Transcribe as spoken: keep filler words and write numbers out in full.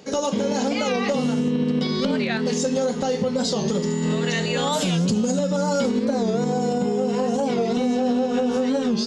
Todos te dejan de abandonar. Gloria. El Señor está ahí por nosotros. Gloria a Dios. Tú me levantas.